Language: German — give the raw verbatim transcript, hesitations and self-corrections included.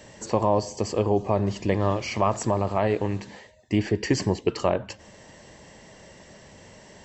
voraus, dass Europa nicht länger Schwarzmalerei und Defätismus betreibt.